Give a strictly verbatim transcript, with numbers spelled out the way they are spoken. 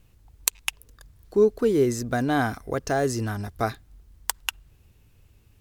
Kooko yɛ edziban a wɔtaa dzi no anɔpa.